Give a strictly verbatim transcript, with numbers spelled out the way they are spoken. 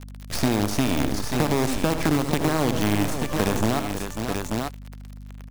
C N Cs cover a spectrum of technologies that is not, that is not